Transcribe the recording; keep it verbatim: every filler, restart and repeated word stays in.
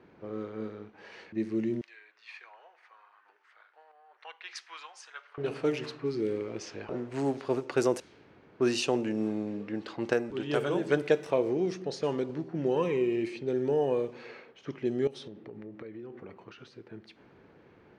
heu, des volumes, heu, différents, enfin bon, enfin, en tant qu'exposant, c'est la première fois que j'expose, heu, à Serres. Vous vous pré présentez une exposition d'une d'une trentaine de Il y a tableaux? vingt vingt-quatre travaux, je pensais en mettre beaucoup moins et finalement, heu, surtout que les murs sont pas bon, pas évidents pour l'accrochage, c'était un petit